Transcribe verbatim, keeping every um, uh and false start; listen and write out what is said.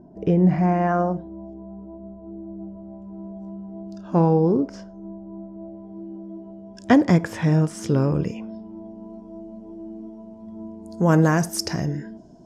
Inhale, hold, and exhale slowly. One last time.